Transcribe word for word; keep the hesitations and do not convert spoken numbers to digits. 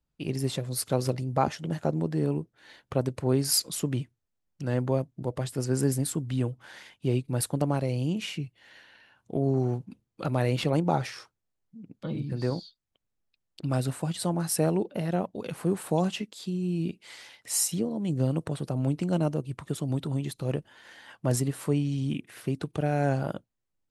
E eles deixavam os escravos ali embaixo do mercado modelo para depois subir, né? Boa, boa parte das vezes eles nem subiam. E aí, mas quando a maré enche, o, a maré enche lá embaixo, É entendeu? isso. Mas o Forte São Marcelo era, o- foi o forte que, se eu não me engano, posso estar muito enganado aqui porque eu sou muito ruim de história, mas ele foi feito para